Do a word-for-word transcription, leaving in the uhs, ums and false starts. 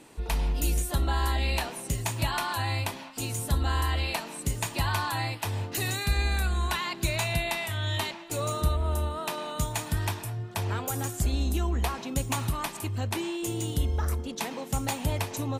He's somebody else's guy. He's somebody else's guy who I can't let go. And when I see you, Lord, you make my heart skip a beat. Body tremble from my head to my